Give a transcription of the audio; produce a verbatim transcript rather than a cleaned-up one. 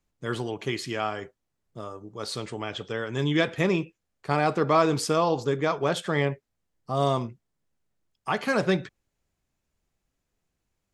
There's a little K C I uh, West Central matchup there. And then you got Penny kind of out there by themselves. They've got Westran. Um, I kind of think